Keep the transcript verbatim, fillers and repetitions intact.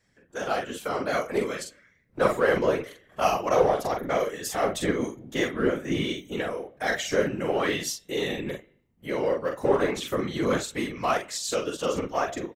that I just found out. Anyways, enough rambling. Uh, what I want to talk about is how to get rid of the, you know, extra noise in your recordings from U S B mics. So this doesn't apply to